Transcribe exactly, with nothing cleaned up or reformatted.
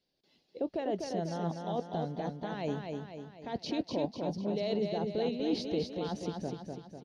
Eu quero adicionar Otan Gatai Kachiko, as mulheres da playlist clássica.